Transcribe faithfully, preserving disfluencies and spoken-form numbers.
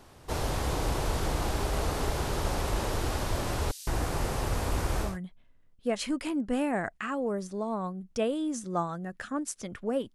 Yet who can bear hours long, days long, a constant wait?